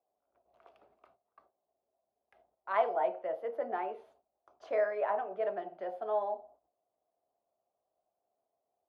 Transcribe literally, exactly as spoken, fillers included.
I like this. It's a nice cherry. I don't get a medicinal